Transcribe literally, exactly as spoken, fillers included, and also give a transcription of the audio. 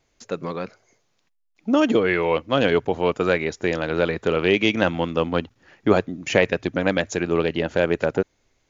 magad? Nagyon jól, nagyon jó pofa volt az egész tényleg az elejétől a végig, nem mondom, hogy jó, hát sejtettük meg, nem egyszerű dolog egy ilyen felvételt